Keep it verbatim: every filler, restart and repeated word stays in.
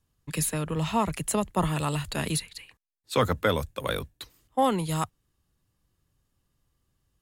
seudulla harkitsevat parhaillaan lähtöä ISISiin. Se on aika pelottava juttu. On, ja